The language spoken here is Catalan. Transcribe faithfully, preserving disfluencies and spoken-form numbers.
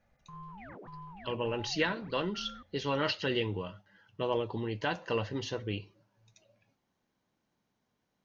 El valencià, doncs, és la nostra llengua, la de la comunitat que la fem servir.